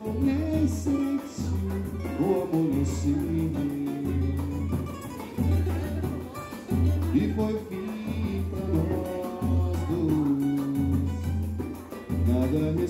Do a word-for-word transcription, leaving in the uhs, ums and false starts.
Nel silenzio l'uomo non si vede e poi fica nós dois, nada me